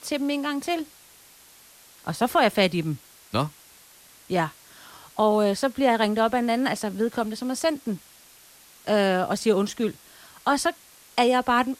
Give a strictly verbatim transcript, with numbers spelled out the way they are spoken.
til dem en gang til. Og så får jeg fat i dem. Nå? Ja. Og øh, så bliver jeg ringet op af en anden, altså vedkommende, som har sendt den. Øh, og siger undskyld. Og så er jeg bare den